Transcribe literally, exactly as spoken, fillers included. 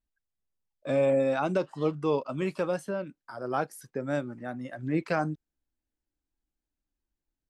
آه عندك برضو امريكا مثلا على العكس تماما، يعني امريكا